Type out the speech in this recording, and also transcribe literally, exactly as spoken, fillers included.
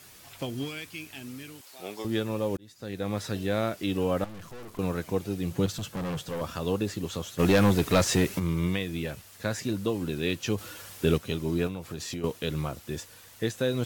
Un gobierno laborista irá más allá y lo hará mejor con los recortes de impuestos para los trabajadores y los australianos de clase media, casi el doble de hecho de lo que el gobierno ofreció el martes. Esta es nuestra